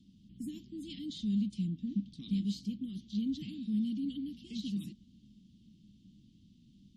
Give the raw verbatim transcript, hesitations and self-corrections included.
Sagten Sie ein Shirley Temple? Der besteht nur aus Ginger Ale, Grenadine und einer Kirsche.